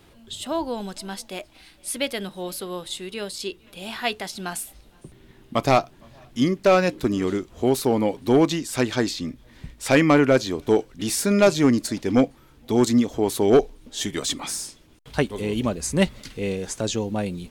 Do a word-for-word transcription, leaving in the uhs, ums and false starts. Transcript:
正午をもちましてすべての放送を終了し停配いたします。またインターネットによる放送の同時再配信、サイマルラジオとリッスンラジオについても同時に放送を終了します。はい、えー、今ですね、えー、スタジオ前に